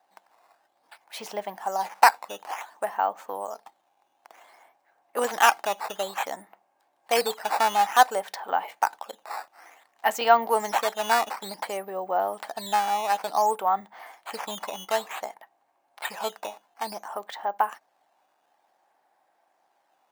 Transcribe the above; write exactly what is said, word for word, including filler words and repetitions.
she's living her life backwards, Rahel thought. It was an apt observation. Lady Cosima had lived her life backwards. As a young woman she had renounced the material world, and now, as an old one, she seemed to embrace it. She hugged it, and it hugged her back.